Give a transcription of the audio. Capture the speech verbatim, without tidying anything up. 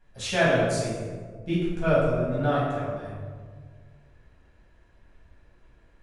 A shadow, it seemed, deep purple in the night down there.